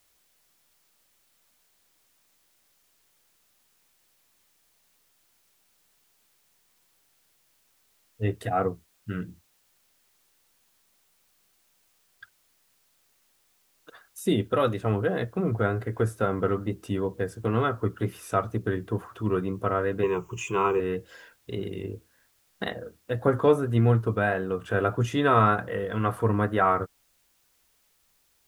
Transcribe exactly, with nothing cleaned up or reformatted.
È chiaro. Mm. Sì, però diciamo che è comunque anche questo è un bel obiettivo che secondo me puoi prefissarti per il tuo futuro, di imparare bene a cucinare e eh, è qualcosa di molto bello, cioè la cucina è una forma di arte.